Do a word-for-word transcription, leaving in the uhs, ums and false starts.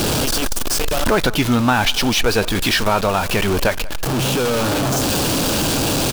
Rajta kívül más csúcsvezetők is vád alá kerültek.